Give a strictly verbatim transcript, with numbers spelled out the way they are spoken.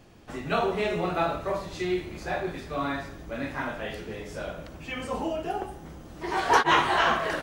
Did not hear the one about the prostitute who slept with his clients when the canapes were being served. She was a whore dove.